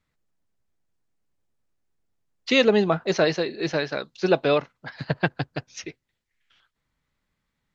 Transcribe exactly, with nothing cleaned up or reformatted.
Sí, es la misma, esa, esa, esa, esa, pues es la peor. Sí.